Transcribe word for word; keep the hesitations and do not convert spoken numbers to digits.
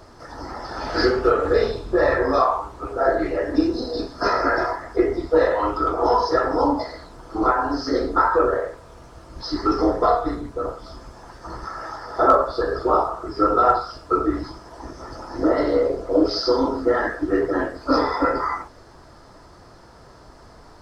Je te fais faire l'ordre d'aller à l'église et d'y faire un grand serment pour attiser ma colère, si ne font pas pénitence. Alors cette fois, Jonas obéit. Mais on sent bien qu'il est inquiet.